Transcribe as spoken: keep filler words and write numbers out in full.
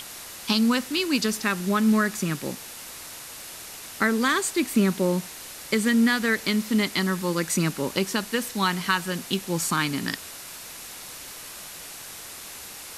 Hang with me, we just have one more example. Our last example is another infinite interval example, except this one has an equal sign in it.